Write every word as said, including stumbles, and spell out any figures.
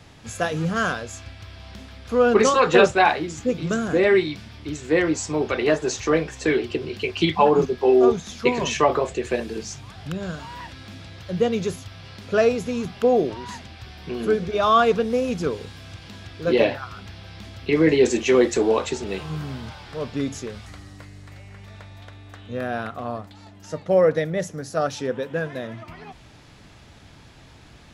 is that he has. For but it's not just that. He's, he's very he's very small, but he has the strength too. He can he can keep hold of the ball. So he can shrug off defenders. Yeah, and then he just plays these balls mm. through the eye of a needle. Look yeah, at that. He really is a joy to watch, isn't he? Mm, what a beauty. Yeah. Oh, Sapporo, they miss Musashi a bit, don't they?